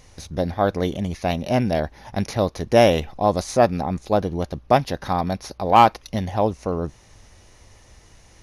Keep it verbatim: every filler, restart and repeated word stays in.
There's been hardly anything in there until today. All of a sudden, I'm flooded with a bunch of comments, a lot in held for